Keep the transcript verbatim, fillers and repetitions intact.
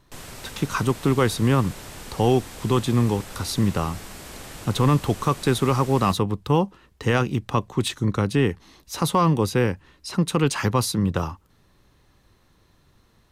특히 가족들과 있으면 더욱 굳어지는 것 같습니다. 저는 독학재수를 하고 나서부터 대학 입학 후 지금까지 사소한 것에 상처를 잘 받습니다.